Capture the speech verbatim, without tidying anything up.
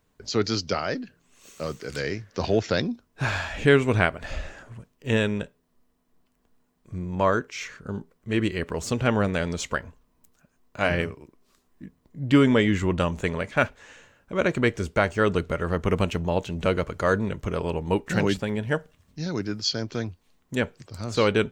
So it just died? Oh, they? The whole thing? Here's what happened. In March, or maybe April, sometime around there in the spring, mm-hmm. I, doing my usual dumb thing, like, huh, I bet I could make this backyard look better if I put a bunch of mulch and dug up a garden and put a little moat trench oh, we, thing in here. Yeah, we did the same thing. Yeah, at the house. So I did.